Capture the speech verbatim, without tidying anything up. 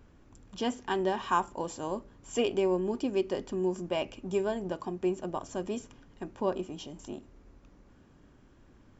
just under half also said they were motivated to move back given the complaints about service and poor efficiency